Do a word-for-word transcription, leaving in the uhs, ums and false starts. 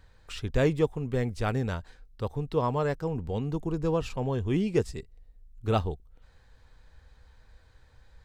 সেটাই যখন ব্যাঙ্ক জানে না, তখন তো আমার অ্যাকাউন্ট বন্ধ করে দেওয়ার সময় হয়েই গেছে। গ্রাহক